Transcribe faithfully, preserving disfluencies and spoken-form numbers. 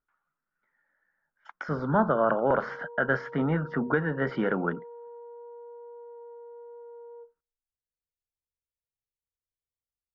Tetteẓmaḍ ɣer ɣur-s ad as-tiniḍ tuggad ad as-yerwel.